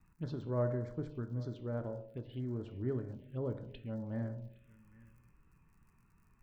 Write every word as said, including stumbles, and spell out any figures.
Missus Rogers whispered Missus Rattle that he was really an elegant young man.